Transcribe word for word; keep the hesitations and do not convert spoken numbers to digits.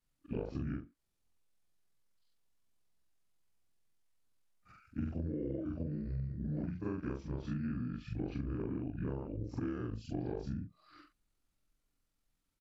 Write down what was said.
la serie es como, es como un humorista que hace una serie de situaciones de la vida cotidiana como Friends y cosas así.